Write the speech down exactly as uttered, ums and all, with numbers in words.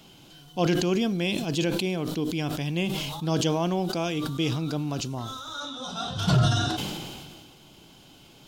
Auditorium में अजरकें और टोपियां पहने नौजवानों का एक बेहंगम मजमा।